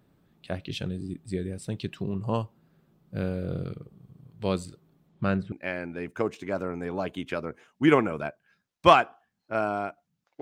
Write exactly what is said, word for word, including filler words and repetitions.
کهکشان زیادی هستن که تو اونها باز منظور and they've coached together and they like each other. We don't know that. But uh